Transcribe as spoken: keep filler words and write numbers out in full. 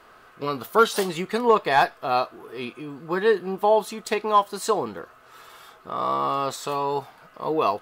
one of the first things you can look at, uh, what it involves you taking off the cylinder. Uh, so, oh well.